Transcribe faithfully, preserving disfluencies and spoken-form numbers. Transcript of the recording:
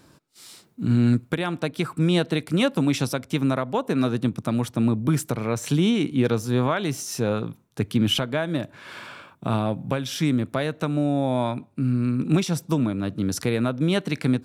Прям таких метрик нету. Мы сейчас активно работаем над этим, потому что мы быстро росли и развивались э, такими шагами э, большими. Поэтому э, мы сейчас думаем над ними, скорее над метриками.